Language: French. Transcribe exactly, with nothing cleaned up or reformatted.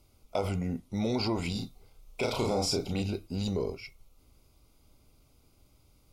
Avenue Montjoly, quatre-vingt-sept mille Limoges